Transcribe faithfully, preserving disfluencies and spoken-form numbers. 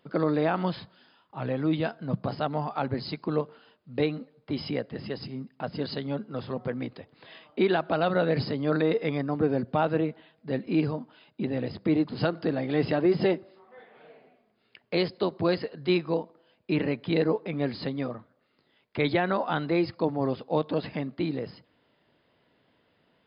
Que lo leamos, aleluya, nos pasamos al versículo veintisiete, si así, así el Señor nos lo permite. Y la palabra del Señor lee en el nombre del Padre, del Hijo y del Espíritu Santo. Y la iglesia dice: esto pues digo y requiero en el Señor, que ya no andéis como los otros gentiles,